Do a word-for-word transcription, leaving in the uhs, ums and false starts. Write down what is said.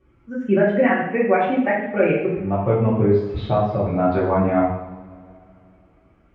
uzyskiwać granty właśnie z takich projektów. Na pewno to jest szansa na działania